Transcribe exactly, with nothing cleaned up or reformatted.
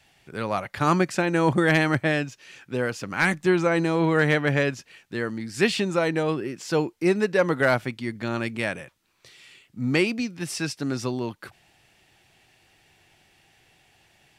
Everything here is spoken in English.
There are a lot of comics I know who are hammerheads. There are some actors I know who are hammerheads. There are musicians I know. So in the demographic, you're going to get it. Maybe the system is a little